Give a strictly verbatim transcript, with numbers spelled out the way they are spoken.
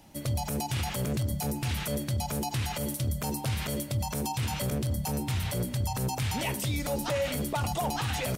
Mi aggiro per il parco,